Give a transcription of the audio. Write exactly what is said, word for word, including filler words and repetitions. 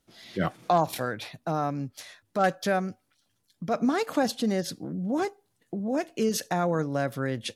yeah. offered. Um, but um, but my question is, what what is our leverage